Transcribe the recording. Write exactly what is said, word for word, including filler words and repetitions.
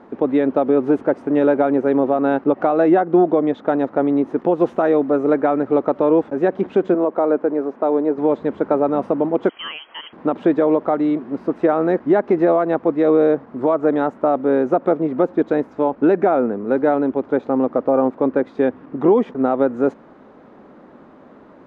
podjęto, aby odzyskać te nielegalnie zajmowane lokale. Jak długo mieszkania w kamienicy pozostają bez legalnych lokatorów? Z jakich przyczyn lokale te nie zostały niezwłocznie przekazane osobom oczekującym na przydział lokali socjalnych? Jakie działania podjęły władze miasta, aby zapewnić bezpieczeństwo legalnym, legalnym podkreślam, lokatorom w kontekście gróźb nawet ze